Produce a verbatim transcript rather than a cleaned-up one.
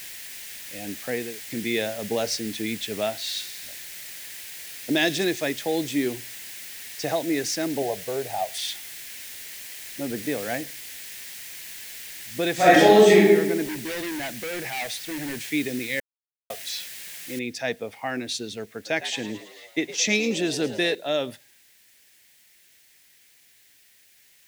and pray that it can be a, a blessing to each of us. Imagine if I told you to help me assemble a birdhouse. No big deal, right? But if I told you you were going to be building that birdhouse three hundred feet in the air without any type of harnesses or protection, it changes a bit of